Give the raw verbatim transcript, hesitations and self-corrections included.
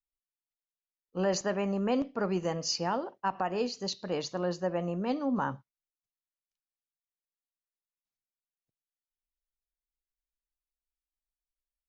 L'esdeveniment providencial apareix després de l'esdeveniment humà.